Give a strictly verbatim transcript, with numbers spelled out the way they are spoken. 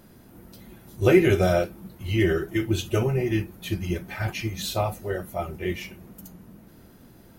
Later that year it was donated to the Apache Software Foundation.